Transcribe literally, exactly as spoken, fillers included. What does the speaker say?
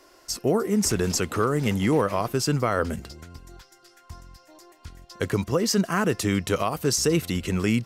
or incidents occurring in your office environment. A complacent attitude to office safety can lead